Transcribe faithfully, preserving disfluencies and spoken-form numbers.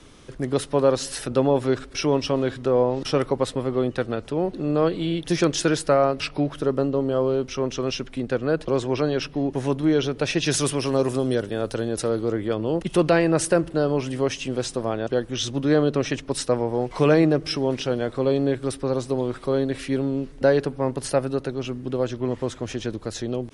gospodarstw domowych przyłączonych do szerokopasmowego internetu, no i tysiąc czterysta szkół, które będą miały przyłączony szybki internet. Rozłożenie szkół powoduje, że ta sieć jest rozłożona równomiernie na terenie całego regionu i to daje następne możliwości inwestowania. Jak już zbudujemy tą sieć podstawową, kolejne przyłączenia, kolejnych gospodarstw domowych, kolejnych firm, daje to podstawy do tego, żeby budować ogólnopolską sieć edukacyjną.